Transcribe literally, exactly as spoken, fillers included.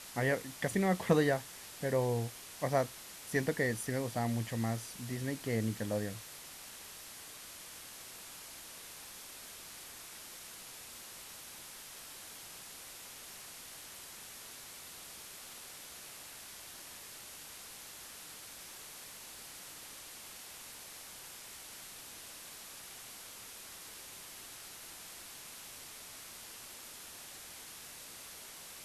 Ay, casi no me acuerdo ya, pero, o sea, siento que sí me gustaba mucho más Disney que Nickelodeon.